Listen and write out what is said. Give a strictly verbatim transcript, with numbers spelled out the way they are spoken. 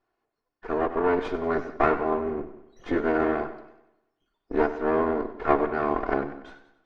Collaboration with Ivonne Juvera, Jethro Carbonell, and